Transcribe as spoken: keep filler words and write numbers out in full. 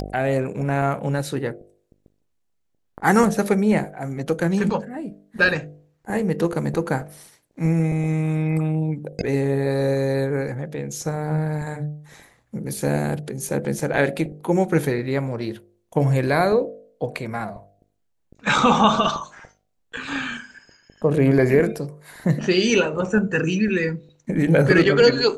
A ver, una, una suya. Ah, no, esa fue mía. Ah, me toca a Sí, mí. po. Ay, Dale. ay, me toca, me toca. Mm, a ver, déjame pensar. Pensar, pensar, pensar. A ver, ¿qué, cómo preferiría morir? ¿Congelado o quemado? Horrible, ¿cierto? Sí, las dos están terribles. Y las Pero dos yo son creo que horribles.